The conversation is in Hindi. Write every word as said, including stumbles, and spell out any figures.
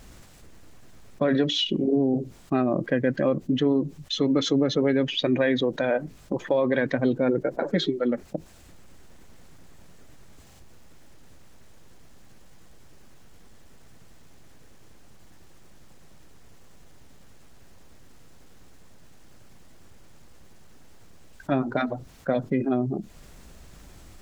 और जब सु- वो, हाँ क्या कहते हैं, और जो सुबह सुबह सुबह जब सनराइज होता है, वो फॉग रहता है हल्का हल्का, काफी सुंदर लगता है। हाँ का, काफी, हाँ हाँ।